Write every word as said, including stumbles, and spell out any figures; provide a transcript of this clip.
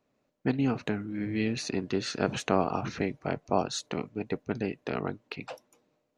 Many of the reviews in this App Store are fake by bots to manipulate the ranking.